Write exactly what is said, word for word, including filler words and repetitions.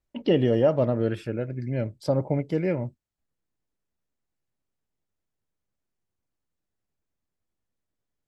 Komik geliyor ya bana böyle şeyler bilmiyorum. Sana komik geliyor mu?